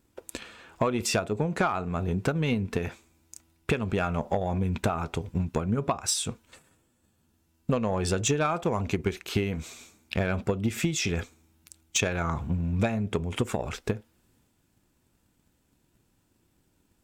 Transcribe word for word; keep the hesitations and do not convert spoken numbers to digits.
Ho iniziato con calma, lentamente, piano piano ho aumentato un po' il mio passo, non ho esagerato anche perché era un po' difficile, c'era un vento molto forte.